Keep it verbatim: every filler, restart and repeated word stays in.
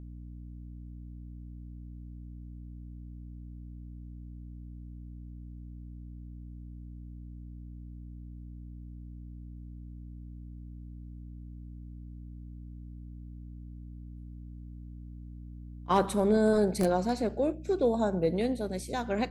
아, 저는 제가 사실 골프도 한 몇 년 전에 시작을